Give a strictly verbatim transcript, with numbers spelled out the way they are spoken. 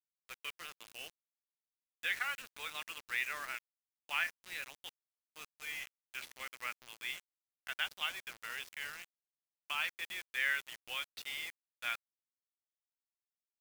the Clippers as a whole, they're kind of just going under the radar and quietly and almost ruthlessly destroying the rest of the league. And that's why I think they're very scary. In my opinion, they're the one team that